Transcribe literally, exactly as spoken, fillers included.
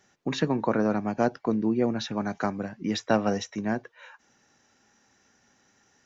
Un segon corredor amagat conduïa a una segona cambra i estava destinat a alliberar el gas.